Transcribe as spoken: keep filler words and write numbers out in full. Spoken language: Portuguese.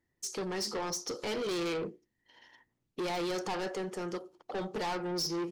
que eu mais gosto é ler. E aí eu estava tentando comprar alguns livros